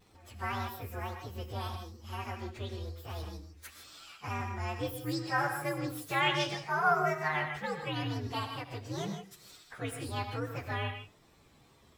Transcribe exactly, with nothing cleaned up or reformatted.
Tobias's like is a daddy. That'll be pretty exciting. Um, uh, this week also we started all of our programming back up again. Of course, we have both of our